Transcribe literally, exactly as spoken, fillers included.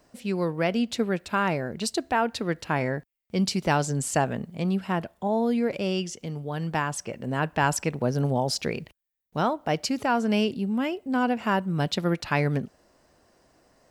if you were ready to retire, just about to retire in two thousand seven, and you had all your eggs in one basket, and that basket was in Wall Street. Well, by two thousand eight, you might not have had much of a retirement.